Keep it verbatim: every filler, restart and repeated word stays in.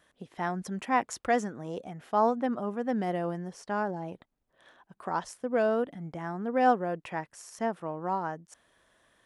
He found some tracks presently and followed them over the meadow in the starlight, across the road and down the railroad tracks several rods.